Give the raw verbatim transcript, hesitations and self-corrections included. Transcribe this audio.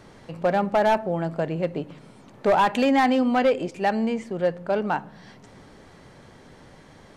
પરંપરા પૂર્ણ કરી હતી। તો આટલી નાની ઉંમરે ઇસ્લામની સૂરત કલમા